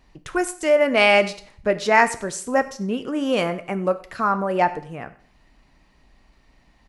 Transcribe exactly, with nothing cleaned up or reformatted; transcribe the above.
He twisted and edged, but Jasper slipped neatly in and looked calmly up at him.